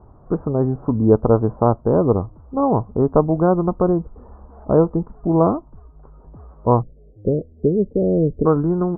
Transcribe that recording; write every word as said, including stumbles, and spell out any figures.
o personagem subir e atravessar a pedra, não, ó, ele tá bugado na parede. Aí eu tenho que pular, ó, tem, tem que entrar ali, não,